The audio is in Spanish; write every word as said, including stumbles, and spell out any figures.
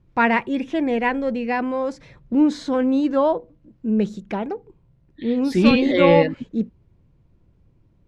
para ir generando, digamos, un sonido mexicano, un sí, sonido eh, y